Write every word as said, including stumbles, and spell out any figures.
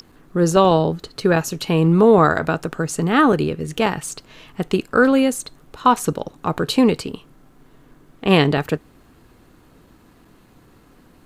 resolved to ascertain more about the personality of his guest at the earliest possible opportunity. And after